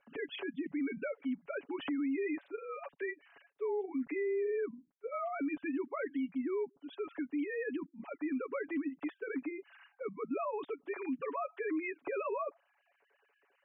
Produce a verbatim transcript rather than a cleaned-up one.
अध्यक्ष जेपी नड्डा की ताजपोशी हुई है इस हफ्ते, तो उनके आने से जो पार्टी की जो संस्कृति है या जो भारतीय जनता पार्टी में किस तरह के बदलाव हो सकते हैं उन पर बात करेंगे। इसके अलावा